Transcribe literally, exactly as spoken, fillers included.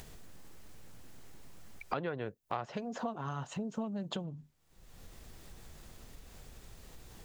아니요, 아니요. 아, 생선, 아, 생선은 좀